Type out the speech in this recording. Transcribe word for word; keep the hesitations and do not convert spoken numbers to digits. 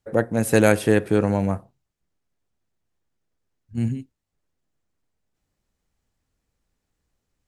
Bak mesela şey yapıyorum ama. Hı hı.